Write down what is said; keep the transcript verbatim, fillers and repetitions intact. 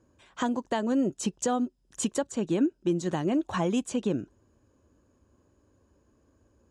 한국당은 직접, 직접 책임, 민주당은 관리 책임.